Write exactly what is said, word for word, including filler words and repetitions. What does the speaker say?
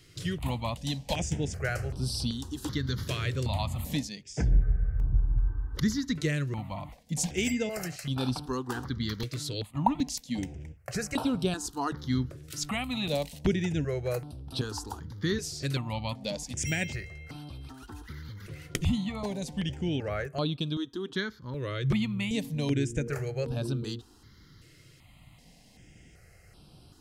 Cube Robot the impossible scramble to see if he can defy the laws of physics. This is the GAN Robot. It's an eighty dollar machine that is programmed to be able to solve a Rubik's Cube. Just get your GAN Smart Cube, scramble it up, put it in the robot, just like this, and the robot does its magic. Yo, that's pretty cool, right? Oh, you can do it too, Jeff? Alright. But you may have noticed that the robot has a major